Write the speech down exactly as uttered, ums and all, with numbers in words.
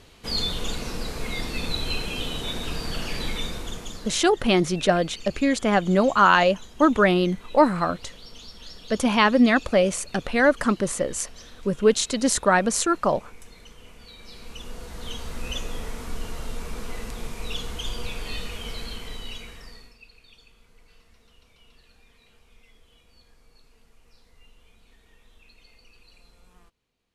The chimpanzee judge appears to have no eye, or brain, or heart, but to have in their place a pair of compasses with which to describe a circle.